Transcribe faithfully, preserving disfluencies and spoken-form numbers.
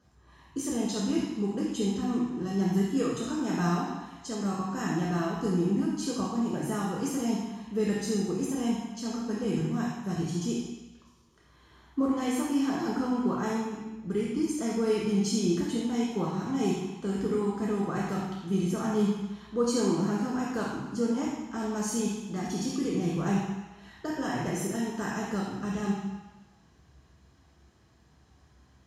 Israel cho biết mục đích chuyến thăm là nhằm giới thiệu cho các nhà báo, trong đó có cả nhà báo từ những nước chưa có quan hệ ngoại giao với Israel, về lập trường của Israel trong các vấn đề đối ngoại và địa chính trị. Một ngày sau khi hãng hàng không của Anh British Airways đình chỉ các chuyến bay của hãng này tới thủ đô Cairo của Ai Cập vì lý do an ninh, Bộ trưởng Hàng không Ai Cập Jones Al-Masri đã chỉ trích quyết định này của Anh. Đáp lại, đại sứ Anh tại Ai Cập Adam